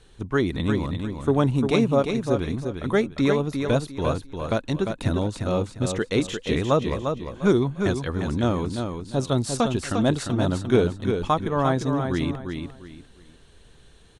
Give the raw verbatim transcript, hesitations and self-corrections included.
the breed in England, for when he gave up exhibiting, a great deal of his best blood got into the kennels of Mister H J Ludlow, who, as everyone knows, has done such a tremendous amount of good in popularizing the breed